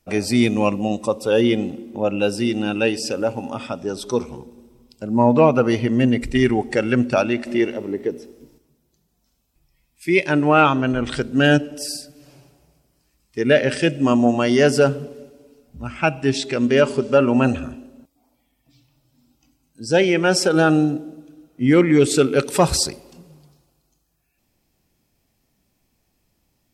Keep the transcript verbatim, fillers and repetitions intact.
العاجزين والمنقطعين والذين ليس لهم أحد يذكرهم. الموضوع ده بيهمني كتير واتكلمت عليه كتير قبل كده. في أنواع من الخدمات تلاقي خدمة مميزة محدش كان بياخد باله منها، زي مثلا يوليوس الإقفاصي.